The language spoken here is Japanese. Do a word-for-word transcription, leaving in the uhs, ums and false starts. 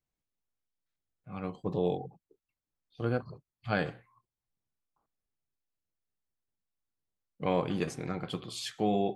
なるほど。それが、はい。あ、いいですね。なんかちょっと思